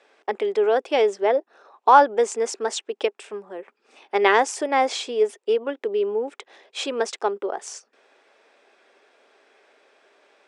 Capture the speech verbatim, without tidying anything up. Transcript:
Until Dorothea is well, all business must be kept from her, and as soon as she is able to be moved, she must come to us.